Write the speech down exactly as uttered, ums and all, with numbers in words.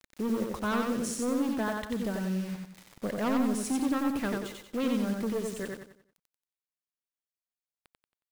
Julia Cloud went slowly back to the dining room, where Ellen was seated on the couch, waiting like a visitor.